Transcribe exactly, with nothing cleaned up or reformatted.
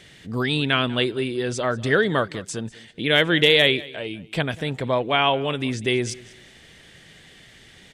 green on lately is our dairy markets. And, you know, every day I, I kind of think about, wow, one of these days